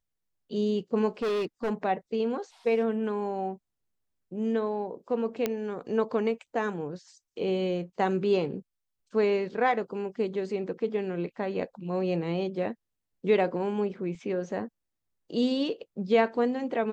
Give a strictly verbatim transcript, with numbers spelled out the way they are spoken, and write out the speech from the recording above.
y como que compartimos, pero no, no, como que no, no conectamos eh, tan bien. Fue raro, como que yo siento que yo no le caía como bien a ella, yo era como muy juiciosa y ya cuando entramos